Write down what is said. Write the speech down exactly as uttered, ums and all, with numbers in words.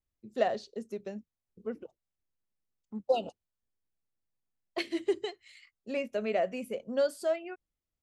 Flash, estoy pensando por Flash. Bueno, listo, mira, dice, no soy un